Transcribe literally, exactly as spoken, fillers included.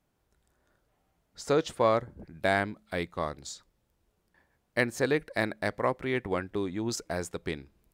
Search for dam icons and select an appropriate one to use as the pin.